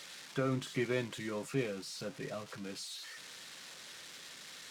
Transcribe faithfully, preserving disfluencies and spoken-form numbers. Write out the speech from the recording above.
"Don't give in to your fears," said the alchemist.